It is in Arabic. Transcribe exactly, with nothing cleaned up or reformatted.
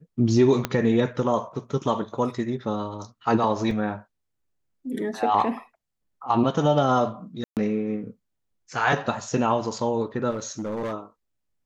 بزيرو امكانيات طلع تطلع بالكواليتي دي، فحاجه عظيمه يعني. شكرا. ع- عامه انا يعني ساعات بحس اني عاوز اصور كده، بس اللي هو